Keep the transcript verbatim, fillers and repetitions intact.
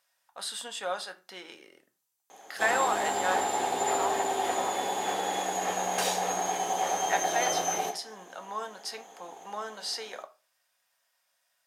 Og så synes jeg også, at det kræver, at jeg er kreativ hele tiden, og måden at tænke på, måden at se